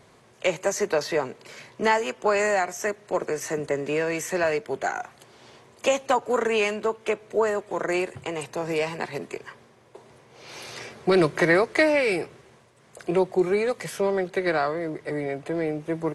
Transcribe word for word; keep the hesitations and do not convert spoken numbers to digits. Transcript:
esta situación. Nadie puede darse por desentendido, dice la diputada. ¿Qué está ocurriendo? ¿Qué puede ocurrir en estos días en Argentina? Bueno, creo que lo ocurrido, que es sumamente grave, evidentemente, porque